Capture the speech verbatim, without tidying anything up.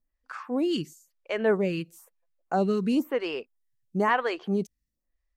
increase in the rates of obesity. Natalie, can you